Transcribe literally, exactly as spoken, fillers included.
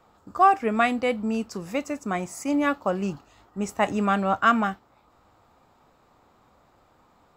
God reminded me to visit my senior colleague, Mister Emmanuel Ama.